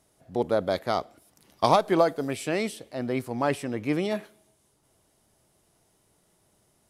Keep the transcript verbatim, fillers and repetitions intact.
brought that back up. I hope you like the machines and the information they're giving you.